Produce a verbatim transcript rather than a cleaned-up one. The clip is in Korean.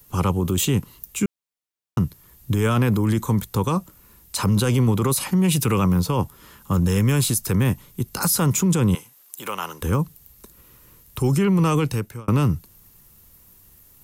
바라보듯이 쭉 뇌 안의 논리 컴퓨터가 잠자기 모드로 살며시 들어가면서 내면 시스템에 이 따스한 충전이 일어나는데요. 독일 문학을 대표하는